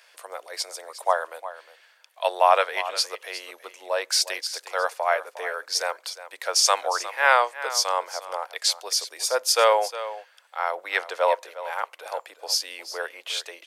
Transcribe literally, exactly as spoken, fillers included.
from that licensing requirement. A lot of agents of the payee would like states to clarify that they are exempt, because some already have, but some have not explicitly said so. Uh, we have developed a map to help people see where each state